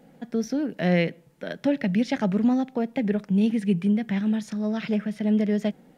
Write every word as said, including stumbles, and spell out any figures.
Атуусу только бир жака бурмалап коет да, бирок негизги динде пайгамбар саллаллаху алейхи ва саллям деле өзү